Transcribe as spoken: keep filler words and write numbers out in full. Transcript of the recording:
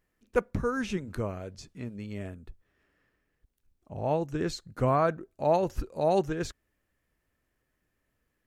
the Persian gods in the end. All this God, all, all this